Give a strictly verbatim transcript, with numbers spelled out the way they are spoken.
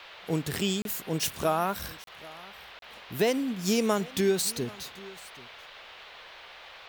und rief und sprach: Wenn jemand dürstet,